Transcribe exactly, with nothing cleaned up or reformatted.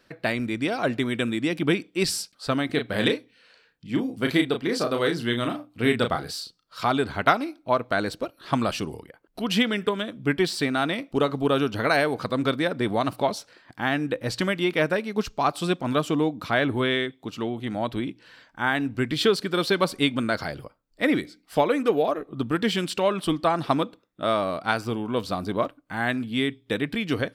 Time दे दिया, ultimatum दे दिया कि भाई इस समय के पहले you vacate the place, otherwise we are gonna read the palace. Khalid हटा नहीं और पैलेस पर हमला शुरू हो गया। कुछ ही मिनटों में ब्रिटिश सेना ने पूरा का पूरा जो झगड़ा है वो खत्म कर दिया। They won of course, and estimate ये कहता है कि कुछ पाँच सौ से पंद्रह सौ लोग घायल हुए, कुछ लोगों की मौत हुई, एंड ब्रिटिशर्स की तरफ से बस एक बंदा घायल हुआ। Anyways, following the war, the British installed Sultan Hamad uh, as the ruler of Zanzibar, and ये टेरिटरी जो है